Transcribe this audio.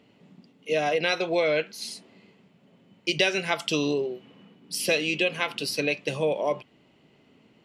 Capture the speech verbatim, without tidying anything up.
Yeah, in other words, it doesn't have to, so you don't have to select the whole object.